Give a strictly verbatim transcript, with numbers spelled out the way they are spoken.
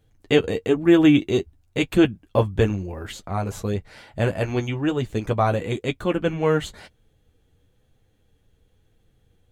it it really it it could have been worse, honestly. And and when you really think about it, it, it could have been worse.